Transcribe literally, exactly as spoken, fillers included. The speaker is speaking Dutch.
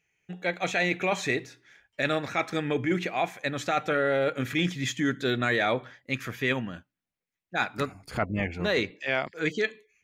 Kijk, als jij in je klas zit en dan gaat er een mobieltje af en dan staat er een vriendje die stuurt uh, naar jou, ik verveel me. Ja, dat... Het gaat nergens over. Nee, ja. Weet je,